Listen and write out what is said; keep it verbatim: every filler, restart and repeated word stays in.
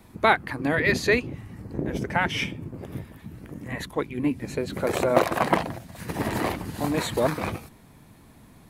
back, and there it is. See, there's the cache. Yeah, it's quite unique, this is, because uh, on this one